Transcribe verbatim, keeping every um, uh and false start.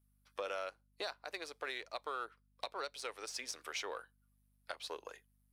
But uh, yeah, I think it's a pretty upper upper episode for this season for sure. Absolutely.